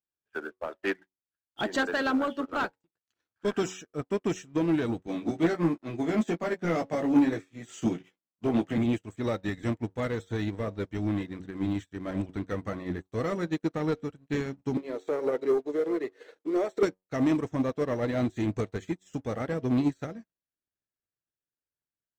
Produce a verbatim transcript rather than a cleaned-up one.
de partid. Aceasta e la modul practic. Totuși, totuși, domnule Lupu, în guvern, în guvern se pare că apar unele fisuri. Domnul prim-ministru Filat, de exemplu, pare să-i vadă pe unii dintre miniștri mai mult în campanie electorală decât alături de domnia sa la greu guvernării. Dumneavoastră, ca membru fondator al Alianței, împărtășiți supărarea domniei sale?